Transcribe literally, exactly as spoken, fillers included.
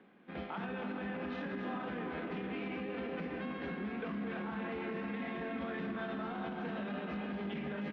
Alle Menschen folgen dir, doch wir heilen mehr, wo immer wartet.